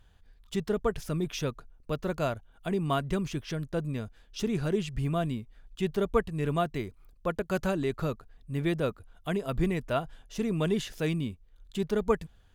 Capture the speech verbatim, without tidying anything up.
चित्रपट समीक्षक, पत्रकार आणि माध्यम शिक्षण तज्ञ श्री हरीश भीमानी, चित्रपट निर्माते, पटकथा लेखक, निवेदक आणि अभिनेता श्री मनीष सैनी, चित्रपट